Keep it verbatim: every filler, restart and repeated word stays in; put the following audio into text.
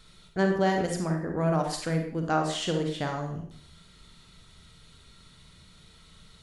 And I'm glad Miss Margaret rode off straight without shilly-shallying.